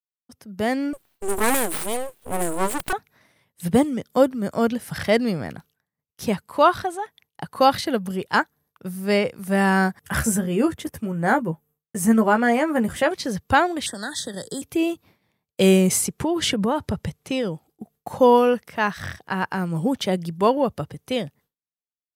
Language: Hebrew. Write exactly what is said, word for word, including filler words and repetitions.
בין נורא להבין ולאהוב אותה, ובין מאוד מאוד לפחד ממנה. כי הכוח הזה, הכוח של הבריאה, ו- והאכזריות שתמונה בו, זה נורא מאיים, ואני חושבת שזה פעם ראשונה שראיתי אה, סיפור שבו הפפטיר הוא כל כך המהות שהגיבור הוא הפפטיר.